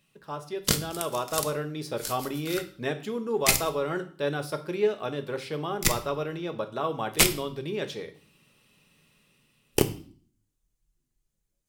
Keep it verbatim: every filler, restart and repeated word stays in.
ખાસિયત વિનાના વાતાવરણની સરખામણીએ નેપચ્યુનનું વાતાવરણ તેના સક્રિય અને દૃશ્યમાન વાતાવરણીય બદલાવ માટે નોંધનીય છે.